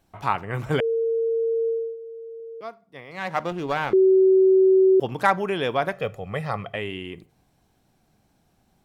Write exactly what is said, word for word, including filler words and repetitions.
ผ่านกันมาแล้วก็อย่างง่ายๆครับก็คือว่าผมกล้าพูดได้เลยว่าถ้าเกิดผมไม่ทำไอ้